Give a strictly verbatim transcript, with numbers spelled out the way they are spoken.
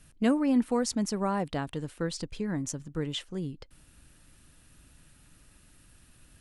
No reinforcements arrived after the first appearance of the British fleet.